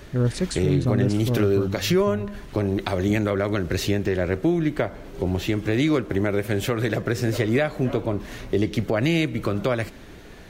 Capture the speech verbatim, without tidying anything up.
eh, con el ministro de Educación, con, habiendo hablado con el presidente de la República, como siempre digo, el primer defensor de la presencialidad, junto con el equipo ANEP y con toda la